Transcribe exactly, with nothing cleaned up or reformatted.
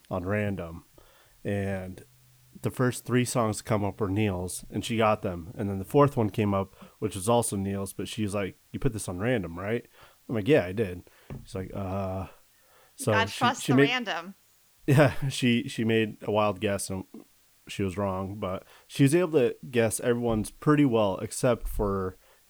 on random, and the first three songs to come up were Neil's, and she got them. And then the fourth one came up, which was also Neil's, but she was like, "You put this on random, right?" I'm like, "Yeah, I did." She's like, "Uh." So God trust the made, random. Yeah, she she made a wild guess and she was wrong, but she was able to guess everyone's pretty well except for